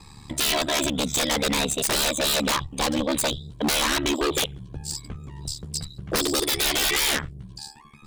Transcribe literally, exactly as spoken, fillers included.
चाहिए हो तो ऐसे गिफ्ट चला देना ऐसे। सही है सही है, जा जा बिल्कुल सही। हाँ बिल्कुल सही, कुछ कुछ कर दिया ना।